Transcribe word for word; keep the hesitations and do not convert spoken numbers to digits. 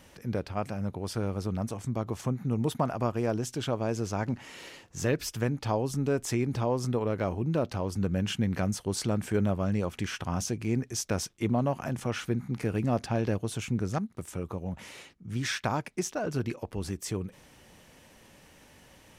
in der Tat eine große Resonanz offenbar gefunden. Nun muss man aber realistischerweise sagen, selbst wenn Tausende, Zehntausende oder gar Hunderttausende Menschen in ganz Russland für Nawalny auf die Straße gehen, ist das immer noch ein verschwindend geringer Teil der russischen Gesamtbevölkerung. Wie stark ist also die Opposition?